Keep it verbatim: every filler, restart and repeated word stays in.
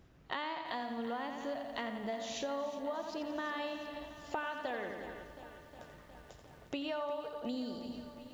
I am lost and so watching my father build me